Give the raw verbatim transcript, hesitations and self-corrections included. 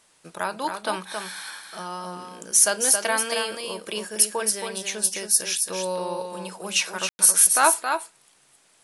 продуктом. С одной стороны, при их использовании чувствуется, что у них очень хороший состав,